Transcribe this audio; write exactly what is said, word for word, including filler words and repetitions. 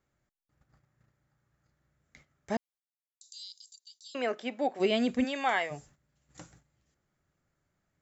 Мелкие буквы, я не понимаю.